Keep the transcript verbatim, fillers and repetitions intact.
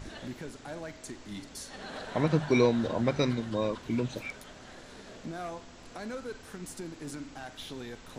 because I like to eat. عامة كلهم عامة كلهم صح. Now, I know that Princeton isn't actually a